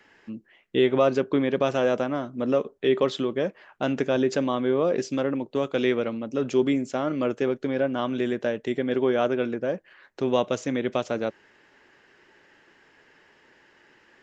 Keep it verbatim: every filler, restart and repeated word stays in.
एक बार जब कोई मेरे पास आ जाता है ना, मतलब एक और श्लोक है, अंतकाले च मामेव स्मरण मुक्त्वा कलेवरम, मतलब जो भी इंसान मरते वक्त मेरा नाम ले लेता है, ठीक है, मेरे को याद कर लेता है, तो वापस से मेरे पास आ जाता